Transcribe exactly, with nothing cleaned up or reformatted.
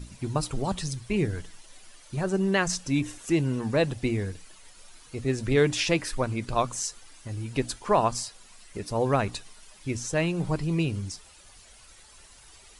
You must watch his beard. He has a nasty, thin, red beard. If his beard shakes when he talks, and he gets cross, it's all right. He is saying what he means.